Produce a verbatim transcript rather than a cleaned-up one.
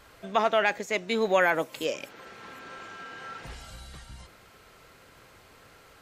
অব্যাহত ৰাখিছে বিহু বৰ আৰক্ষীয়ে।